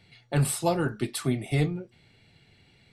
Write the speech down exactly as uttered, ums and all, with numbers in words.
and fluttered between him